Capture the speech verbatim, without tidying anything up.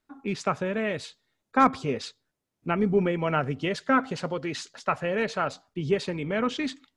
οι σταθερές, κάποιες, να μην πούμε οι μοναδικές, κάποιες από τις σταθερές σας πηγές ενημέρωσης